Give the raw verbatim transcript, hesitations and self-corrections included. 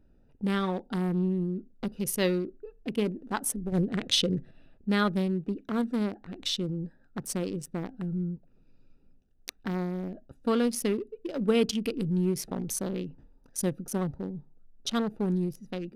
Now, um, okay, so again, that's one action. Now then, the other action I'd say is that um, uh, follow. So, where do you get your news from? Sorry. So, for example, Channel four News is very